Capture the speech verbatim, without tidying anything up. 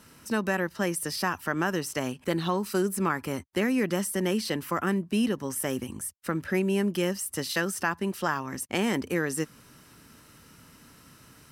There's no better place to shop for Mother's Day than Whole Foods Market. They're your destination for unbeatable savings, from premium gifts to show-stopping flowers and irresistible.